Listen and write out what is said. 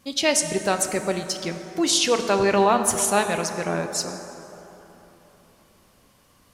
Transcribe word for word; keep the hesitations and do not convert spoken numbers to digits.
Не часть британской политики. Пусть чертовы ирландцы сами разбираются.